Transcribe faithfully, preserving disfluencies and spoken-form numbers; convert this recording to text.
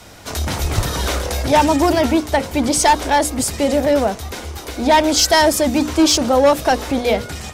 Я могу набить так пятьдесят раз без перерыва. Я мечтаю забить тысячу голов, как Пеле.